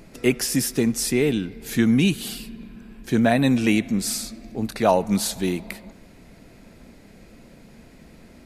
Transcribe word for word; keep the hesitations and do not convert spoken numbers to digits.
existenziell für mich, für meinen Lebens- und Glaubensweg.